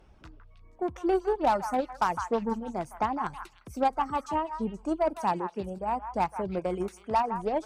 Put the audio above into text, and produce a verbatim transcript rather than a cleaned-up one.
कुठलीही व्यावसायिक पार्श्वभूमी नसताना स्वतःच्या हिमतीवर चालू केलेल्या कॅफे मिडल ईस्टला यश